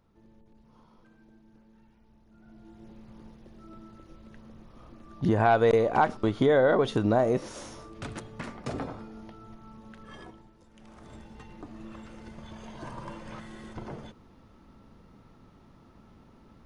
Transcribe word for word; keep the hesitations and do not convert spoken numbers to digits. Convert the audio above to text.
You have a axe over here, which is nice.